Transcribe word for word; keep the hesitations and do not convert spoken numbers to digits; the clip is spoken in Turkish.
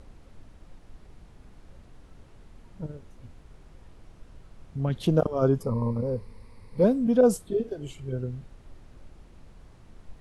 Evet. Makinevari tamamen. Evet. Ben biraz şey de düşünüyorum.